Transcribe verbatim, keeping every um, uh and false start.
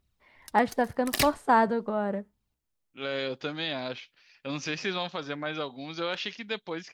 Acho que tá ficando forçado agora. É, eu também acho. Eu não sei se eles vão fazer mais alguns. Eu achei que depois